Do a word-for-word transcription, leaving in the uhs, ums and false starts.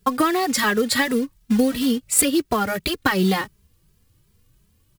ଅଗଣା ଝାଡ଼ୁ ଝାଡ଼ୁ ବୁଢ଼ୀ ସେହି ପରଟି ପାଇଲା।